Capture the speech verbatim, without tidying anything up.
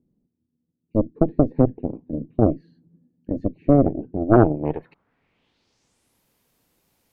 He put his headcloth in place and secured it with a ring made of